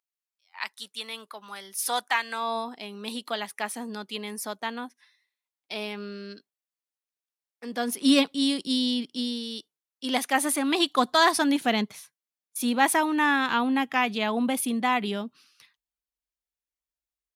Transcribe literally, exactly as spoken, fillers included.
aquí tienen como el sótano, en México las casas no tienen sótanos. Em, entonces, y, y, y, y, y las casas en México todas son diferentes. Si vas a una, a una calle, a un vecindario,